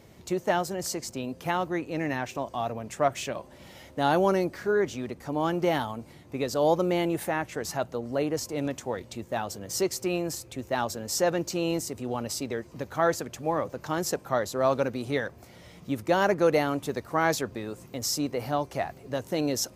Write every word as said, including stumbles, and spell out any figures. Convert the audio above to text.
two thousand sixteen Calgary International Auto and Truck Show. Now, I want to encourage you to come on down because all the manufacturers have the latest inventory, two thousand sixteens, two thousand seventeens. If you want to see their, the cars of tomorrow, the concept cars, they're all going to be here. You've got to go down to the Chrysler booth and see the Hellcat. The thing is